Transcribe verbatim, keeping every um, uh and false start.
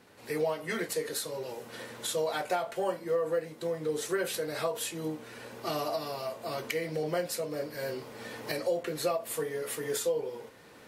they want you to take a solo. So at that point, you're already doing those riffs, and it helps you uh, uh, uh, gain momentum and, and and opens up for your for your solo.